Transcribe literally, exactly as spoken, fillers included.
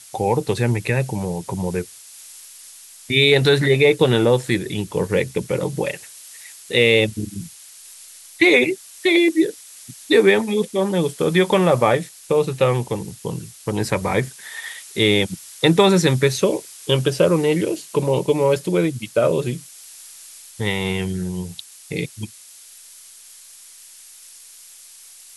corto, o sea, me queda como, como de... Sí, entonces llegué con el outfit incorrecto, pero bueno. Eh, sí, sí, dio, dio bien, me gustó, me gustó, dio con la vibe, todos estaban con, con, con esa vibe. Eh, entonces empezó, empezaron ellos, como, como estuve de invitado, sí. Em, eh,